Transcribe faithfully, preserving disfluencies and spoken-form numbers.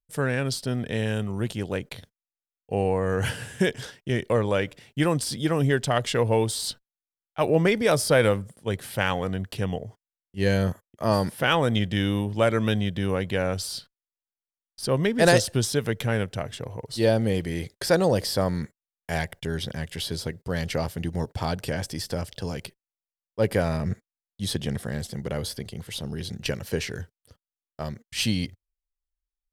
Jennifer Aniston and Ricky Lake, or or like you don't you don't hear talk show hosts. Uh, well, maybe outside of like Fallon and Kimmel. Yeah, um, Fallon you do, Letterman you do, I guess. So maybe it's I, a specific kind of talk show host. Yeah, maybe because I know like some actors and actresses like branch off and do more podcasty stuff to like like um you said Jennifer Aniston, but I was thinking for some reason Jenna Fisher. Um, she